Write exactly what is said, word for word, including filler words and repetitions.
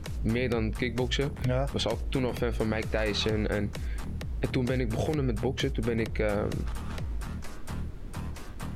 meer dan kickboksen. Ja. Ik was al, toen al fan van Mike Tyson. En, en toen ben ik begonnen met boksen. Toen ben ik... Uh,